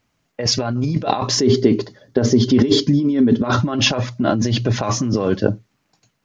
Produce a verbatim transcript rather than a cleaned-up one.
Es war nie beabsichtigt, dass sich die Richtlinie mit Wachmannschaften an sich befassen sollte.